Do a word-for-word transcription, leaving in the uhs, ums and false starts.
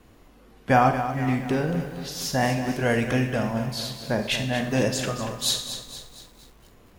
Piotr later sang with Radical Dance Faction and The Astronauts.